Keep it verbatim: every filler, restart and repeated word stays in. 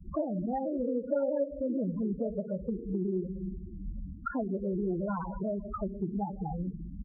ก็ได้ก็เป็นเห็นคนปกติดีใครจะไปรู้ว่าเขาคิดแบบไหน